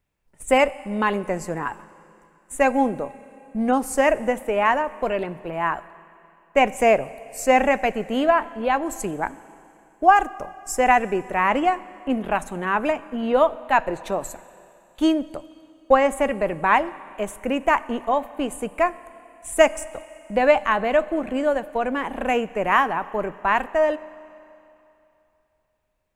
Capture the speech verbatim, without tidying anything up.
ser malintencionada. Segundo, no ser deseada por el empleado. Tercero, ser repetitiva y abusiva. Cuarto, ser arbitraria, irrazonable y o caprichosa. Quinto, puede ser verbal, escrita y o física. Sexto, debe haber ocurrido de forma reiterada por parte del